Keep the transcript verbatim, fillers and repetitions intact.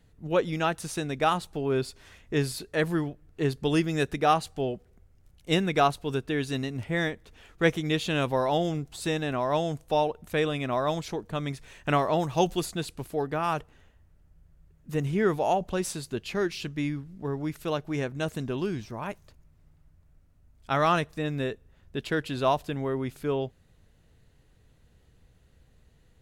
what unites us in the gospel is is every is believing that the gospel, in the gospel, that there's an inherent recognition of our own sin and our own fault, failing and our own shortcomings and our own hopelessness before God. Then here, of all places, the church should be where we feel like we have nothing to lose, right? Ironic then that the church is often where we feel